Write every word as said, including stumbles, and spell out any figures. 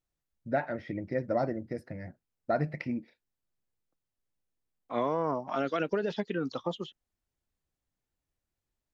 لا مش في الامتياز، ده بعد الامتياز كمان، بعد التكليف. اه، انا انا كل ده فاكر ان التخصص